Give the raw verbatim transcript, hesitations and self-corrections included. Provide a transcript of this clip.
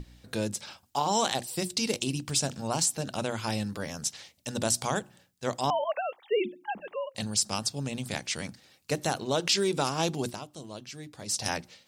goods, all at fifty to eighty percent less than other high-end brands. And the best part? They're all and responsible manufacturing. Get that luxury vibe without the luxury price tag.